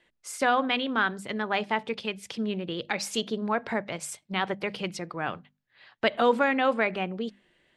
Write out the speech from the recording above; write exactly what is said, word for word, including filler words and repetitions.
So many moms in the Life After Kids community are seeking more purpose now that their kids are grown. But over and over again, we